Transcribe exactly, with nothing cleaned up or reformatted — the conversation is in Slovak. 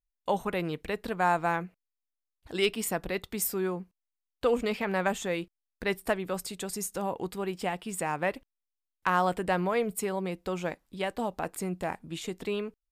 ochorenie pretrváva, lieky sa predpisujú. To už nechám na vašej predstavivosti, čo si z toho utvoríte, aký záver. Ale teda môjim cieľom je to, že ja toho pacienta vyšetrím,